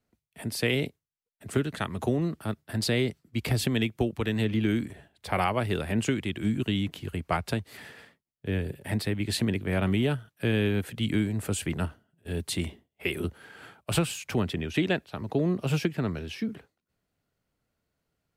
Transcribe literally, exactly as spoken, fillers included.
han sagde, han flyttede sammen med konen, han, han sagde, vi kan simpelthen ikke bo på den her lille ø. Tarawa hedder hans ø, det er et ø-rige, Kiribati. Øh, han sagde, vi kan simpelthen ikke være der mere, øh, fordi øen forsvinder øh, til havet. Og så tog han til New Zealand sammen med konen, og så søgte han om asyl.